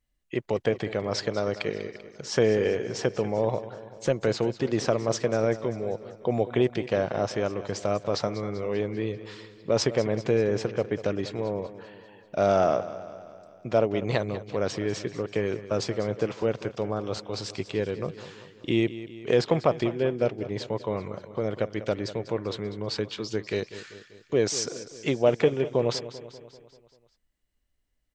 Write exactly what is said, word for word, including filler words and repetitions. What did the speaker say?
hipotética más que nada que se, se tomó, se empezó a utilizar más que nada como, como crítica hacia lo que estaba pasando en- hoy en día. Básicamente es el capitalismo ah, darwiniano, por así decirlo, que básicamente el fuerte toma las cosas que quiere, ¿no? Y es compatible el darwinismo con, con el capitalismo por los mismos hechos de que, pues, igual que le conocemos